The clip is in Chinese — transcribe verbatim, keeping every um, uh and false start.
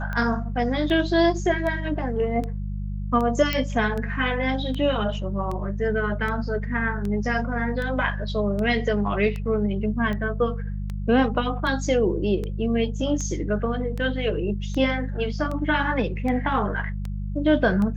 嗯，反正就是现在就感觉，我记得以前看电视剧的时候，我记得当时看《名侦探柯南》真人版的时候，我永远记得毛利叔的那句话，叫做"永远不要放弃努力，因为惊喜这个东西就是有一天你虽然不知道它哪一天到来，那就等到